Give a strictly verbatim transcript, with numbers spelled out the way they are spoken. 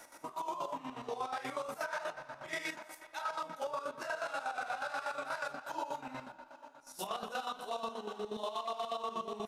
ويثبت أقدامكم. صدق الله.